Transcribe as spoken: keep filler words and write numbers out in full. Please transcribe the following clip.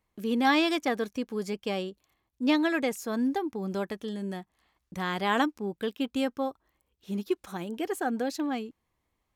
വിനായക ചതുർത്ഥി പൂജയ്ക്കായി ഞങ്ങളുടെ സ്വന്തം പൂന്തോട്ടത്തിൽ നിന്ന് ധാരാളം പൂക്കൾ കിട്ടിയപ്പോ എനിക്ക് ഭയങ്കര സന്തോഷമായി.